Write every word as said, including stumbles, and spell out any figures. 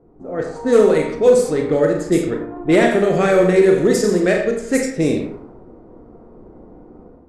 are still a closely guarded secret. The Akron, Ohio native recently met with sixteen.